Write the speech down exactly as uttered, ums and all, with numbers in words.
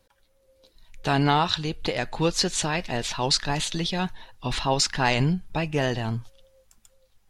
Danach lebte er kurze Zeit als Hausgeistlicher auf Haus Caen bei Geldern.